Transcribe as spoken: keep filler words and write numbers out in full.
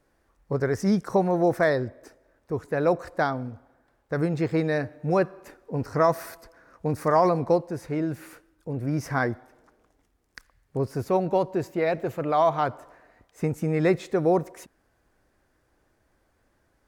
oder ein Einkommen, das fehlt durch den Lockdown, dann wünsche ich Ihnen Mut und Kraft und vor allem Gottes Hilfe und Weisheit. Als der Sohn Gottes die Erde verlassen hat, sind seine letzten Worte.